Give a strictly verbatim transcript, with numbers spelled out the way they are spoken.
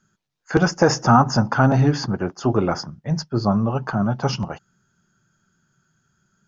Für das Testat sind keine Hilfsmittel zugelassen, insbesondere keine Taschenrechner.